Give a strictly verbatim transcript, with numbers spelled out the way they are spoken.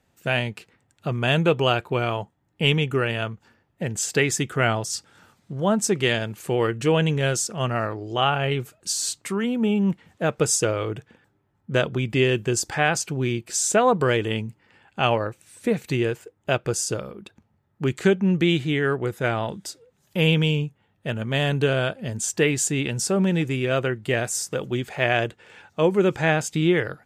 thank Amanda Blackwell, Amy Graham, and Stacy Krause once again for joining us on our live streaming episode that we did this past week celebrating our fiftieth episode. We couldn't be here without Amy and Amanda and Stacy and so many of the other guests that we've had over the past year.